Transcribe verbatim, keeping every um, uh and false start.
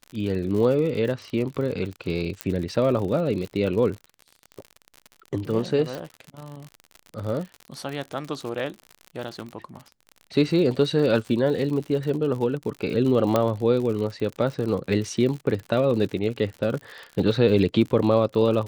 y el nueve era siempre el que finalizaba la jugada y metía el gol. Entonces, la verdad es que no, ajá. no sabía tanto sobre él y ahora sé un poco más. Sí, sí, entonces al final él metía siempre los goles porque él no armaba juego, él no hacía pases, no, él siempre estaba donde tenía que estar, entonces el equipo armaba todas las